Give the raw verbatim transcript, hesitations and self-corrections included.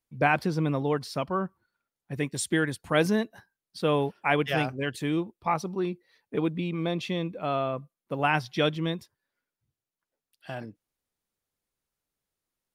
baptism and the Lord's Supper, I think the Spirit is present. So I would yeah. think there too, possibly it would be mentioned, uh, the Last Judgment. And